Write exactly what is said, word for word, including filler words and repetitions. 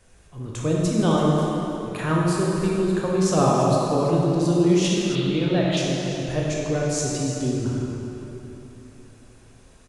On the twenty-ninth, the Council of People's Commissars ordered the dissolution and re-election of the Petrograd City Duma.